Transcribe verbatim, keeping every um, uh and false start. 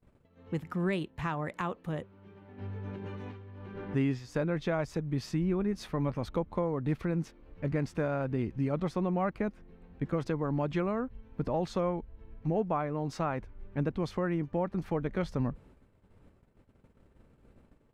with great power output. These energized Z B C units from Atlas Copco were different against uh, the, the others on the market because they were modular, but also mobile on site, and that was very important for the customer.